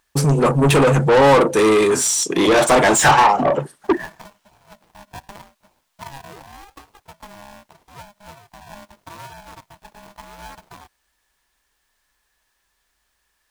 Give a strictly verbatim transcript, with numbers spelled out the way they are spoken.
los, mucho los deportes y va a estar cansado.